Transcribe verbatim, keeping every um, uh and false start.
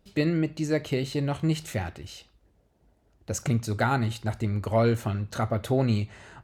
bin mit dieser Kirche noch nicht fertig. Das klingt so gar nicht nach dem Groll von Trapattoni